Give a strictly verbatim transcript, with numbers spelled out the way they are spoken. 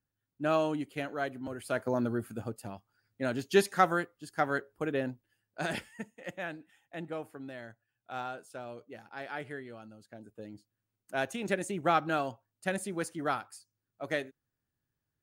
No, you can't ride your motorcycle on the roof of the hotel. You know, just just cover it, just cover it, put it in, uh, and and go from there. Uh, so yeah, I, I hear you on those kinds of things. Uh, T in Tennessee, Rob, no, Tennessee whiskey rocks. Okay.